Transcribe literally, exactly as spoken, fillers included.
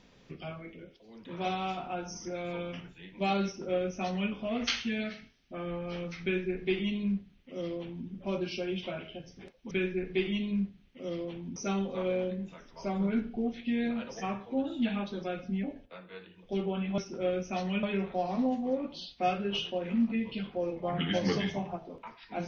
و از و از ساموئل خواست که به این پادشاهیش برکت بده. به این ساموئل گفت که صبر کن یه هفته بعد میاد قربانی ها. ساموئل رو خواهم آورد، بعدش خواهیم دید که قربان پاسخ خواهد داد.